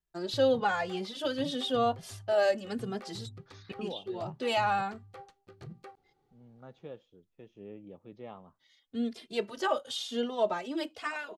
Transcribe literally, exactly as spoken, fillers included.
感受吧，也是说就是说，呃，你们怎么只是说？对啊。嗯，那确实确实也会这样了。嗯，也不叫失落吧，因为他